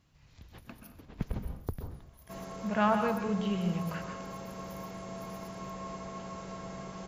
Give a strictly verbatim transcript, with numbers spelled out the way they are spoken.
бравый будильник.